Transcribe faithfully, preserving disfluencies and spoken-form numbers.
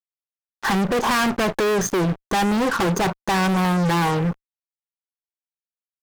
หันไปทางประตูสิตอนนี้เขาจับตามองเรา